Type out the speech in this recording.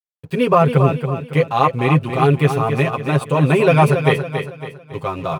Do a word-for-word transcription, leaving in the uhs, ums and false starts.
کتنی بار کہوں کہ آپ میری دکان کے سامنے اپنا اسٹال نہیں لگا سکتے؟ دکاندار